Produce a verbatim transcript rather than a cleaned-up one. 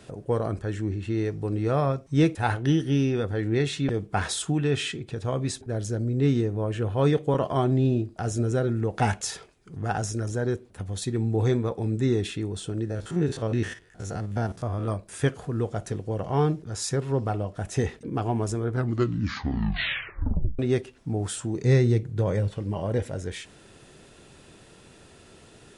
قرآن پژوهی بنیاد یک تحقیقی و پژوهشی محصولش کتابی است در زمینه واژه‌های قرآنی از نظر لغت و از نظر تفاسیر مهم و عمده شیعه و سنی در طول تاریخ از اول تا حالا، فقه و لغت القرآن و سر و بلاغته. مقام اعظم علی فرمودن یک موسوعه، یک دایره المعارف ازش